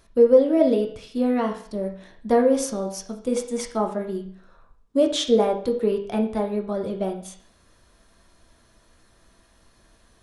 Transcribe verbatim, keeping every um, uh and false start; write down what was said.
We will relate hereafter the results of this discovery, which led to great and terrible events.